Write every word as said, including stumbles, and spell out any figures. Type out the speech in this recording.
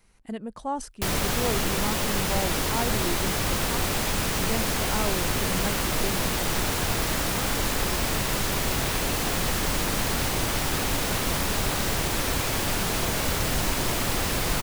and at McCloskey the boys were knocking the balls idly into the pocket against the hours for the nightly game.